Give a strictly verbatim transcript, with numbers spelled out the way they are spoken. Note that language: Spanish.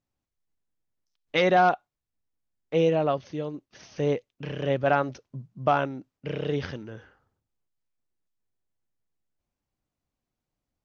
Era, era la opción C, Rebrand van Rijn.